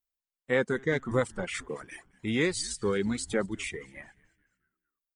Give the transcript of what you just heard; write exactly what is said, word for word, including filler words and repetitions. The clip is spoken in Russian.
Это как в автошколе. Есть стоимость обучения.